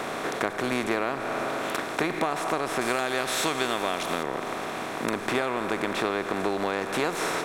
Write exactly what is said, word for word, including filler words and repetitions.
как лидера, три пастора сыграли особенно важную роль. Первым таким человеком был мой отец,